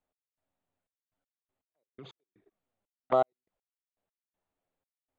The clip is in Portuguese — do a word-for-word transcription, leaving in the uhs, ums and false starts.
Eu sei. Mas